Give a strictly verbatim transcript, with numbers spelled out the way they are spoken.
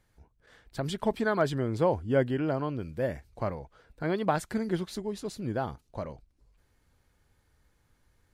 잠시 커피나 마시면서 이야기를 나눴는데 괄호 당연히 마스크는 계속 쓰고 있었습니다. 괄호